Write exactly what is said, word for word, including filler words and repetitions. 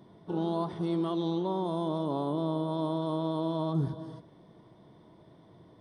رحم الله